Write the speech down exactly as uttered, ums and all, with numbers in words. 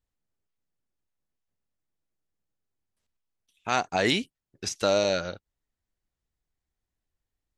Ah, ahí está.